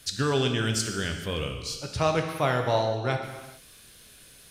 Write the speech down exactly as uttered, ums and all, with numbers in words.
It's girl in your Instagram photos. Atomic fireball wrap.